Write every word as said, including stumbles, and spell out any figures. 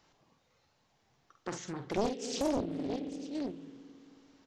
Посмотреть фильм.